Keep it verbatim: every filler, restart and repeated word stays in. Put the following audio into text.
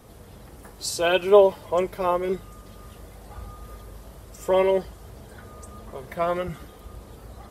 Sagittal, uncommon. Frontal, uncommon.